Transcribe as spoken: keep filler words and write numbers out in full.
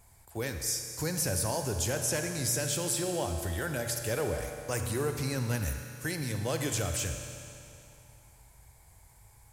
Quince. Quince has all the jet-setting essentials you'll want for your next getaway, like European linen, premium luggage option,